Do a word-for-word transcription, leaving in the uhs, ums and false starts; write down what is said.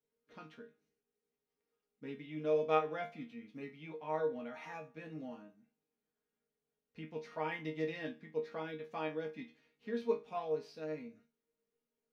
country. Maybe you know about refugees. Maybe you are one or have been one. People trying to get in, people trying to find refuge. Here's what Paul is saying.